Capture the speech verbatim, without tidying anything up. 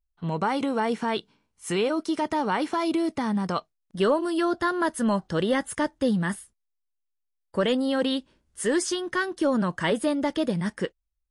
モバイル Wi-Fi、据え置き型 Wi-Fi ルーターなど、業務用端末も取り扱っています。これにより、通信環境の改善だけでなく、